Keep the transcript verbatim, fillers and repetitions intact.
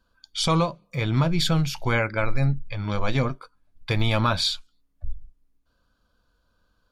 Solo el Madison Square Garden en Nueva York tenía más.